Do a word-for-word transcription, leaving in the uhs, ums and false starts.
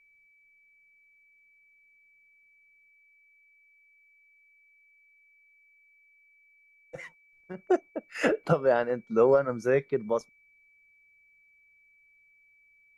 طب يعني انت اللي هو انا مذاكر بصمة.